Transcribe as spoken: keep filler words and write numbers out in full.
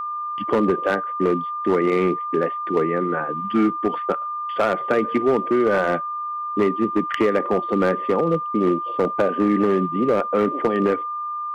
du compte de taxe là, du citoyen et de la citoyenne à deux pour cent. Ça, ça équivaut un peu à l'indice des prix à la consommation là, qui, qui sont parus lundi là, à un virgule neuf